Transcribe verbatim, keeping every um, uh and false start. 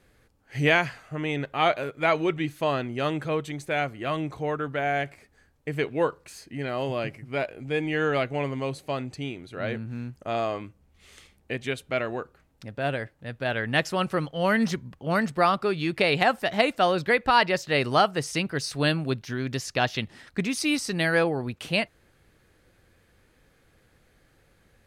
Yeah, I mean, I, that would be fun. Young coaching staff, young quarterback. If it works, you know, like that, then you're like one of the most fun teams, right? Mm-hmm. Um, it just better work. It better. It better. Next one from Orange Orange Bronco U K. Hey, fellas, great pod yesterday. Love the sink or swim with Drew discussion. Could you see a scenario where we can't